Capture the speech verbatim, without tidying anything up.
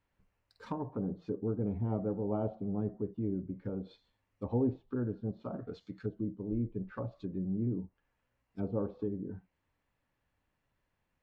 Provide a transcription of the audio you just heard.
confidence that we're going to have everlasting life with you because the Holy Spirit is inside of us, because we believed and trusted in you as our Savior.